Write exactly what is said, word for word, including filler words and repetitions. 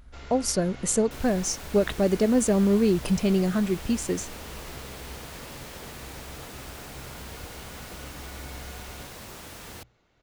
Also, a silk purse, worked by the demoiselle Marie, containing a hundred pieces.